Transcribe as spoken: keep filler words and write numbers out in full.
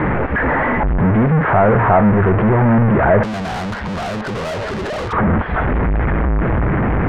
In diesem Fall haben die Regierungen die allgemeine Angst um Allzu-Bereich für dich ausgenutzt.